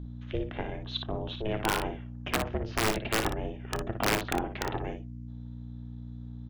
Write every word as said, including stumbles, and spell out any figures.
VPAG schools nearby, Kelvinside Academy and the Glasgow Academy.